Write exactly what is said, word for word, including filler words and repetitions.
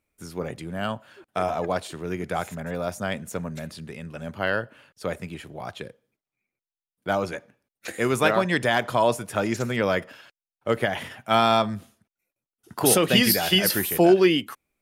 this is what I do now. Uh, I watched a really good documentary last night, and someone mentioned the Inland Empire, so I think you should watch it. That was it. It was like yeah. when your dad calls to tell you something, you're like, okay, um, cool. So Thank he's you, Dad. he's fully that.